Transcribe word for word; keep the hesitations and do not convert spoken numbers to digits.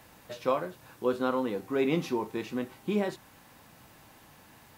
Charters was not only a great inshore fisherman, he has